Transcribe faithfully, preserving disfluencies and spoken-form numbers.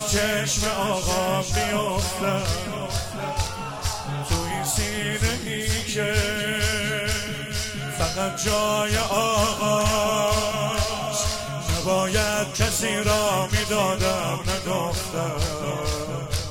چشم آقا میافتم تو این سینه‌ای که فقط جای آقاست. نباید کسی را میدادم نگفتم